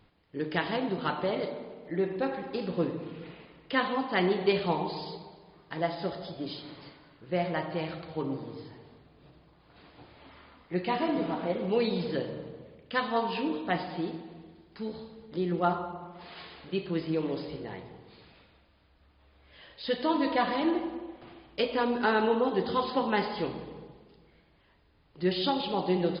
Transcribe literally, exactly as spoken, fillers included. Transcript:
Le carême nous rappelle le peuple hébreu, quarante années d'errance à la sortie d'Égypte, vers la terre promise. Le carême nous rappelle Moïse, quarante jours passés pour les lois déposées au mont Sinaï. Ce temps de carême est un, un moment de transformation, de changement de notre